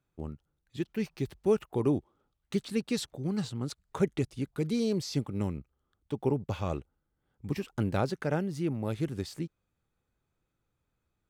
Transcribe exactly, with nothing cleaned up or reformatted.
زِ تُہۍ کِتھٕ پٲٹھۍ کوٚڈوٕ کچنہٕ کِس کوٗنس منز کھٔٹِتھ یہِ قدیٖم سِنک نوٚن تہٕ کوٚروٕ بحال ۔ بہٕ چھس اندازٕ کران ز یہ مٲہر دٔسلٕے